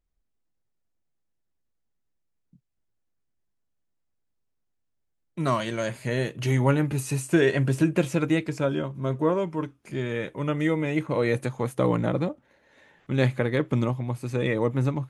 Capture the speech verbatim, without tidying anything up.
No, y lo dejé. Yo igual empecé este, empecé el tercer día que salió. Me acuerdo porque un amigo me dijo, oye, este juego está buenardo. Me lo descargué, pues no lo jugamos ese día. Igual pensamos